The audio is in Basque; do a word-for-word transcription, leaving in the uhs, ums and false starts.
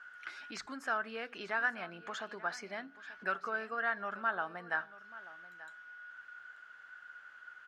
Hizkuntza horiek iraganean inposatu baziren, gaurko egoera normala omen da.